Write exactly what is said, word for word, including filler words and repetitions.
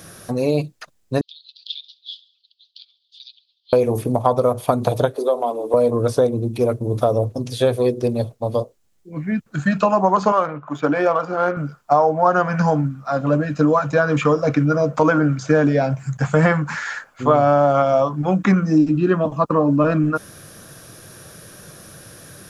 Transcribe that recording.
يعني ايه، ان انت موبايل وفي محاضره، فانت هتركز بقى مع الموبايل والرسائل اللي بتجيلك والبتاع ده. انت شايف ايه الدنيا في الموضوع؟ وفي في طلبه مثلا كسليه مثلا، او انا منهم اغلبيه الوقت، يعني مش هقول لك ان انا الطالب المثالي يعني انت فاهم. مم. فممكن يجي لي محاضره اونلاين